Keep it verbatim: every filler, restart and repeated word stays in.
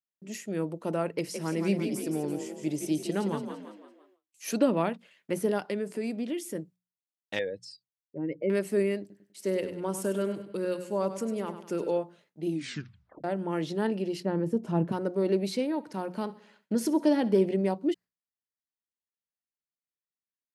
Düşmüyor bu kadar efsanevi bir isim olmuş birisi için ama şu da var, mesela MFÖ'yü bilirsin. Evet. Yani MFÖ'nün, işte, Mazhar'ın, ııı, Fuat'ın yaptığı o değişiklikler, marjinal girişler mesela Tarkan'da böyle bir şey yok. Tarkan nasıl bu kadar devrim yapmış?